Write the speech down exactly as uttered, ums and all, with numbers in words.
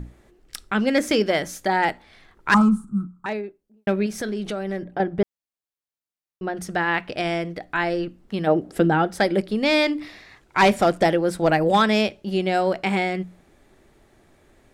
I'm going to say this, that I've, I you know, recently joined a, a business months back, and I, you know, from the outside looking in, I thought that it was what I wanted, you know, and